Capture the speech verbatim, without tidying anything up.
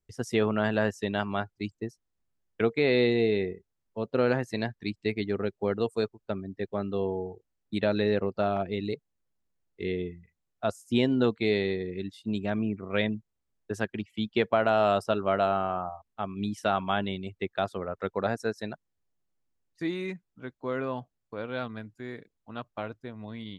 Esa sí es una de las escenas más tristes. Creo que otra de las escenas tristes que yo recuerdo fue justamente cuando Kira le derrota a L, eh, haciendo que el Shinigami Ren se sacrifique para salvar a, a Misa Amane en este caso, ¿verdad? ¿Recuerdas esa escena? Sí, recuerdo, fue realmente una parte muy